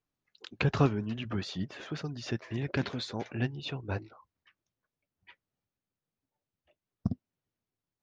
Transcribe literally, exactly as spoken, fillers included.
quatre avenue du Beausite, soixante-dix-sept mille quatre cents Lagny-sur-Marne